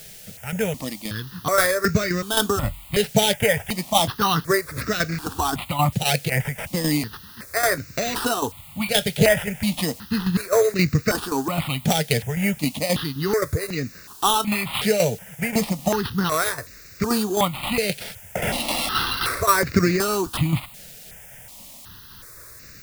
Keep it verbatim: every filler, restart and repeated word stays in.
I'm doing pretty good. Alright, everybody, remember, this podcast, give it five stars, rate, subscribe, this is a five-star podcast experience. And also, we got the cash-in feature. This is the only professional wrestling podcast where you can cash in your opinion on this show. Leave us a voicemail at three one six, five three zero, two